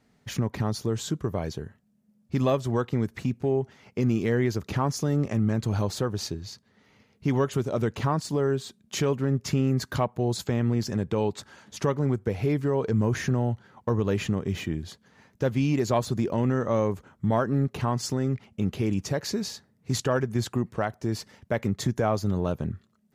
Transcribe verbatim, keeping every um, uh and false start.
National Counselor Supervisor. He loves working with people in the areas of counseling and mental health services. He works with other counselors, children, teens, couples, families, and adults struggling with behavioral, emotional, or relational issues. David is also the owner of Martin Counseling in Katy, Texas. He started this group practice back in two thousand eleven.